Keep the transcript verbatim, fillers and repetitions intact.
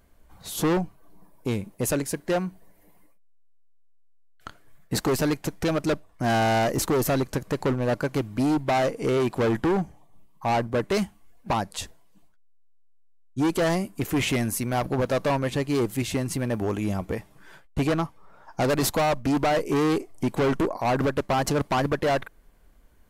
सो ए, ऐसा लिख सकते हैं हम। इसको ऐसा लिख सकते हैं, मतलब आ, इसको ऐसा लिख सकते हैं कुल मिलाकर के B bye A equal to आठ बटे पांच। ये क्या है, इफिशियंसी। मैं आपको बताता हूं हमेशा कि एफिशिएंसी मैंने बोली यहाँ पे, ठीक है ना। अगर इसको आप b bye A equal to आठ बटे पांच, अगर पांच बटे आठ